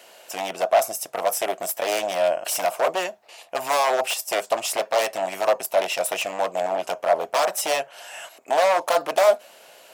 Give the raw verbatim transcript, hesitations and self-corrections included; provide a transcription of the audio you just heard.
Требования безопасности провоцируют настроение ксенофобии в обществе, в том числе поэтому в Европе стали сейчас очень модными ультраправые партии. Но как бы да,